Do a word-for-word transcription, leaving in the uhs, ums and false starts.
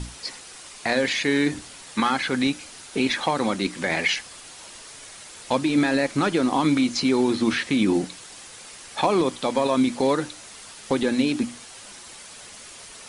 Első, második és harmadik vers. Abimelek nagyon ambíciózus fiú. Hallotta valamikor, hogy a nép